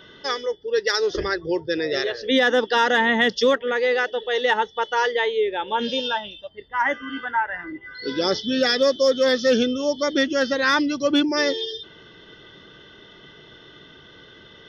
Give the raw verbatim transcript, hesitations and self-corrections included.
हम लोग पूरे यादव समाज वोट देने जा रहे हैं। यशवी यादव कह रहे हैं चोट लगेगा तो पहले अस्पताल जाइएगा, मंदिर नहीं तो फिर काहे दूरी बना रहे हैं। यशवी यादव तो जो है हिंदुओं को भी जो है राम जी को भी मैं